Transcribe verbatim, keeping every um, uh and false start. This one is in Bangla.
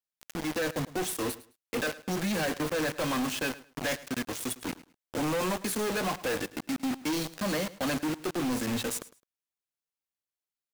যেটা এখন করছোস এটা খুবই হাই প্রোফাইল একটা মানুষের ব্যাগ তৈরি করছোস তুই, অন্য অন্য কিছু হইলে মাপতে যেতে, এইখানে অনেক গুরুত্বপূর্ণ জিনিস আছে।